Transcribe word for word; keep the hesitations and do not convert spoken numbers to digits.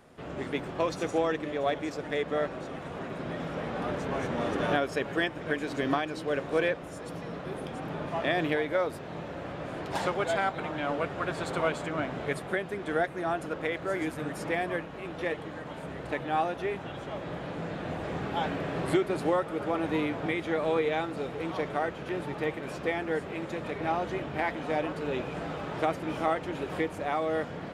It can be poster board, it can be a white piece of paper. And I would say print. The printer's going to remind us where to put it. And here he goes. So what's happening now? What, what is this device doing? It's printing directly onto the paper using standard inkjet technology. Zouta's worked with one of the major O E Ms of inkjet cartridges. We've taken a standard inkjet technology and packaged that into the custom cartridge that fits our